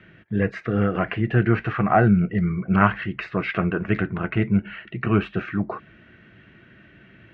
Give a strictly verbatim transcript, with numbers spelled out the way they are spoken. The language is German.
Letztere Rakete dürfte von allen im Nachkriegsdeutschland entwickelten Raketen die größte Flug